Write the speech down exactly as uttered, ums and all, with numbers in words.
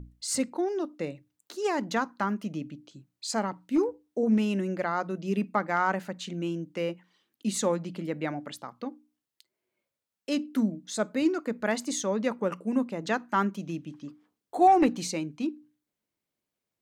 Secondo te, chi ha già tanti debiti sarà più o meno in grado di ripagare facilmente i soldi che gli abbiamo prestato? E tu, sapendo che presti soldi a qualcuno che ha già tanti debiti, come ti senti?